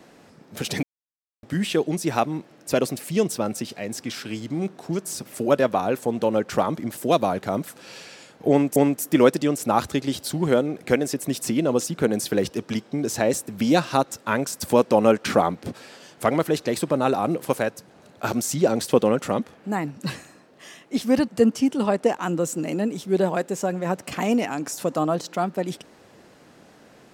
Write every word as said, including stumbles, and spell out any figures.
verständliche Bücher und Sie haben zweitausendvierundzwanzig eins geschrieben, kurz vor der Wahl von Donald Trump im Vorwahlkampf. Und, und die Leute, die uns nachträglich zuhören, können es jetzt nicht sehen, aber Sie können es vielleicht erblicken. Das heißt, wer hat Angst vor Donald Trump? Fangen wir vielleicht gleich so banal an. Frau Veit, haben Sie Angst vor Donald Trump? Nein. Ich würde den Titel heute anders nennen. Ich würde heute sagen, wer hat keine Angst vor Donald Trump, weil ich